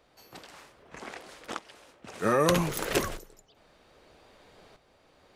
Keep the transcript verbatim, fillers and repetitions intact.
Girl.